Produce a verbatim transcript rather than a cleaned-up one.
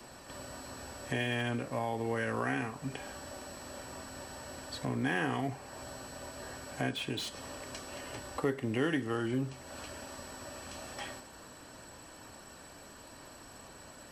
and all the way around. So now, that's just quick and dirty version.